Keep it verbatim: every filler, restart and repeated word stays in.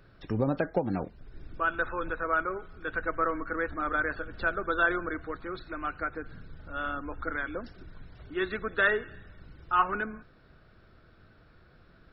በመጠቆም ነው። ባለፈው እንደተባለው ለተከበረው ምክር ቤት ማብራሪያ ሰጥቻለሁ። በዛሬው ሪፖርት ውስጥ ለማካተት ሞክሬያለሁ። የዚህ ጉዳይ አሁንም